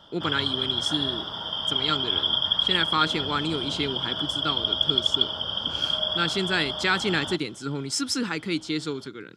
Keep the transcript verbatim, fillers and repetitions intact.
我本来以为你是怎么样的人，现在发现哇，你有一些我还不知道的特色。那现在加进来这点之后，你是不是还可以接受这个人？